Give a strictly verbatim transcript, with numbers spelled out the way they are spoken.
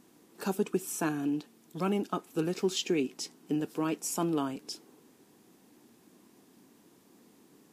covered with sand, running up the little street in the bright sunlight.